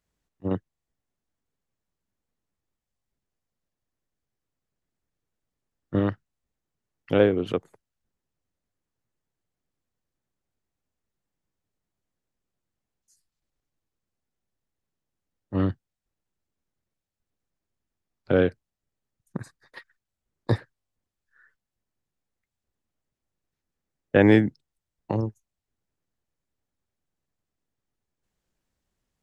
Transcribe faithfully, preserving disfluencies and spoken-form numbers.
مم. مم. ايوه بالظبط. مم. ايوه. يعني. مم.